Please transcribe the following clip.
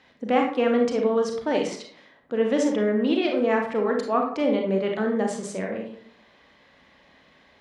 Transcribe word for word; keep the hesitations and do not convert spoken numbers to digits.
The backgammon table was placed, but a visitor immediately afterwards walked in and made it unnecessary.